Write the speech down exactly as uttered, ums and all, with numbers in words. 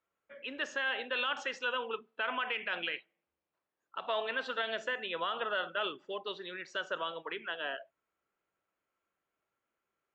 இந்த இந்த லாட் சைஸில் தான் உங்களுக்கு தரமாட்டேன்ட்டாங்களே. அப்போ அவங்க என்ன சொல்கிறாங்க, சார் நீங்கள் வாங்குறதா இருந்தால் ஃபோர் தௌசண்ட் யூனிட்ஸ் தான் சார் வாங்க முடியும், நாங்கள்